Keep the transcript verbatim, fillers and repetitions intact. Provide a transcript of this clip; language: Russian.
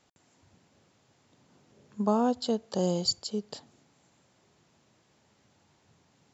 батя тестит